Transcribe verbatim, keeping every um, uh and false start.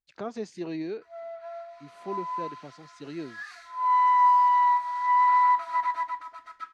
Quand c'est sérieux, il faut le faire de façon sérieuse.